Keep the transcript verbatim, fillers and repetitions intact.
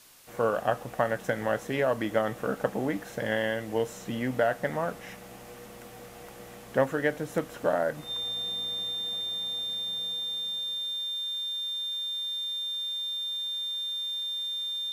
for Aquaponics N Y C. I'll be gone for a couple weeks, and we'll see you back in March. Don't forget to subscribe.